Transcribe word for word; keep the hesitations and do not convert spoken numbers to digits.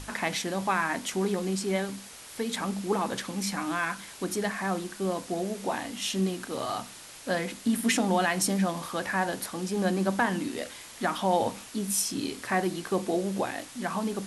凯什的话，除了有那些非常古老的城墙啊，我记得还有一个博物馆是那个呃伊夫圣罗兰先生和他的曾经的那个伴侣，然后一起开的一个博物馆，然后那个